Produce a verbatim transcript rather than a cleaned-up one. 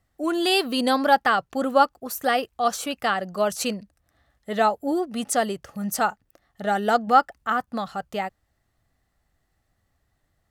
उनले विनम्रतापूर्वक उसलाई अस्वीकार गर्छिन् र ऊ विचलित हुन्छ र लगभग आत्महत्या